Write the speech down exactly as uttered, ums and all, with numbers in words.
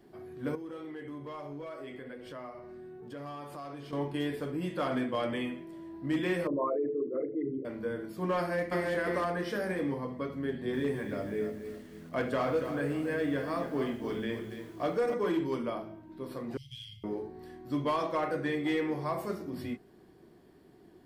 लहू रंग में डूबा हुआ एक नक्शा, जहां साजिशों के सभी ताने बाने मिले हमारे तो घर के ही अंदर। सुना है कि शैतान शहरे मोहब्बत में डेरे हैं डाले, इजाजत नहीं है यहाँ कोई बोले, अगर कोई बोला तो समझो वो जुबान काट देंगे मुहाफिज उसी।